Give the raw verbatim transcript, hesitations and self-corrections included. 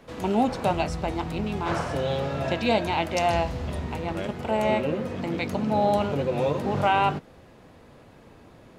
Menu juga nggak sebanyak ini, Mas. Jadi hanya ada ayam geprek, tempe kemul, urap.